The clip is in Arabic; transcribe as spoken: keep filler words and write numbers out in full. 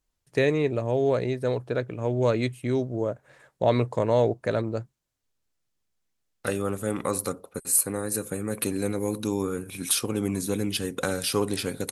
تاني اللي هو ايه، زي ما قلت لك، اللي هو يوتيوب و... واعمل قناة والكلام ده. ايوه انا فاهم قصدك، بس انا عايز افهمك اللي انا برضو الشغل بالنسبه لي مش هيبقى شغل شركات